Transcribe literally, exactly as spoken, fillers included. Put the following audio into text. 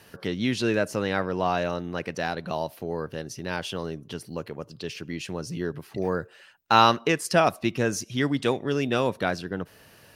Usually that's something I rely on, like a data golf for Fantasy National, and just look at what the distribution was the year before. Um, it's tough because here we don't really know if guys are going to